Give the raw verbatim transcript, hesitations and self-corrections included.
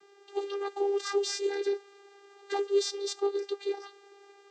Automarako jauzi ere, galdu ezin ezko geltokia da.